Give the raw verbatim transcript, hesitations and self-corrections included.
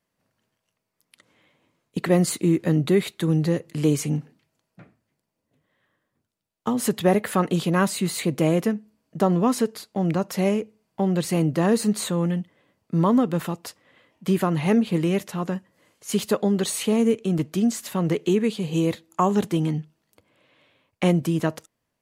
Ik wens u een deugddoende lezing. Als het werk van Ignatius gedijde, dan was het omdat hij onder zijn duizend zonen mannen bevat die van hem geleerd hadden zich te onderscheiden in de dienst van de eeuwige Heer aller dingen, en die dat